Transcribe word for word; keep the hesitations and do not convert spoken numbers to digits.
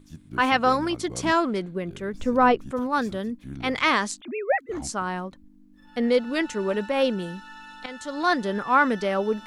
I have only to tell Midwinter to write from London and ask to be reconciled, and Midwinter would obey me, and to London Armadale would